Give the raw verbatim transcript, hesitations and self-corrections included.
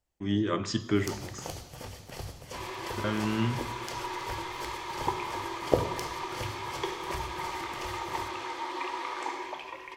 Oui, un petit peu, je pense. Hem